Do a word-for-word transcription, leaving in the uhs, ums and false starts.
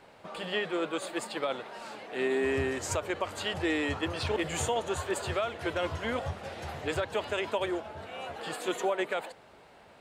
Pilier de, de ce festival. Et ça fait partie des, des missions et du sens de ce festival que d'inclure les acteurs territoriaux, que ce soit les cafetiers.